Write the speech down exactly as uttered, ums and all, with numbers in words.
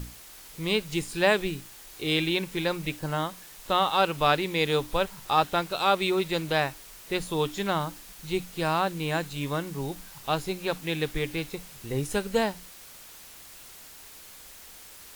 में जिसलै B "alien" film दिक्खनां तां हर बारी मेरे उप्पर आतंक हावी होई जंदा ऐ ते सोचनां जे क्या नेहा जीवन रूप असें गी अपनी लपेटे च लेई सकदा ऐ।